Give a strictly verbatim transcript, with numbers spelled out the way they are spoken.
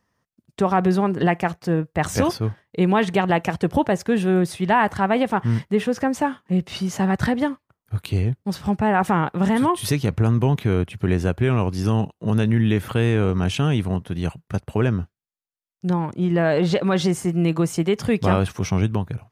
tu auras besoin de la carte perso, perso et moi je garde la carte pro parce que je suis là à travailler, enfin mm. des choses comme ça, et puis ça va très bien. Ok. On se prend pas là, enfin vraiment. Tu, tu sais qu'il y a plein de banques, tu peux les appeler en leur disant on annule les frais euh, machin, ils vont te dire pas de problème. Non, il, euh, j'ai, moi j'ai essayé de négocier des trucs. Bah, il hein. faut changer de banque alors.